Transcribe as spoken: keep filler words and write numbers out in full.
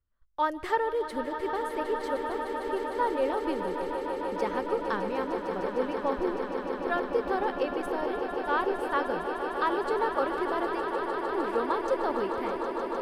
ଅନ୍ଧାରରେ ଝୁଲୁଥିବା ସେହି ଛୋଟ ଫିକା ନୀଳ ବିନ୍ଦୁଟି, ଯାହାକୁ ଆମେ ଆମ ଘର ବୋଲି କହୁ, ପ୍ରତିଥର ଏ ବିଷୟରେ କାର୍ଲ ସାଗନ୍ ଆଲୋଚନା କରୁଥିବାର ଦେଖି ମୁଁ ରୋମାଞ୍ଚିତ ହୋଇଥାଏ।